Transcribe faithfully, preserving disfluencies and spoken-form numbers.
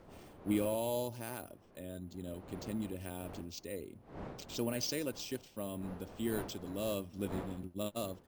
we all have and, you know, continue to have to this day. So when I say let's shift from the fear to the love, living in love,